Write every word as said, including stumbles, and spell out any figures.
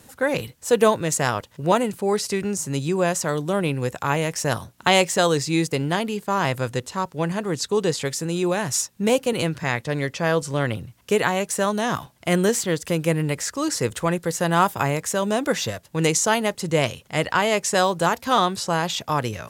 grade. So don't miss out. One in four students in the U S are learning with I X L. I X L is used in ninety-five of the top one hundred school districts in the U S. Make an impact on your child's learning. Get I X L now. And listeners can get an exclusive twenty percent off I X L membership when they sign up today at I X L dot com slash audio.